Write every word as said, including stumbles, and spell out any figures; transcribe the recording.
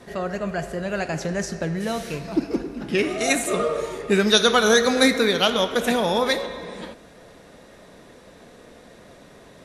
Por favor de complacerme con la canción del Superbloque. ¿Qué es eso? Ese muchacho parece como que si estuviera loco, ese joven.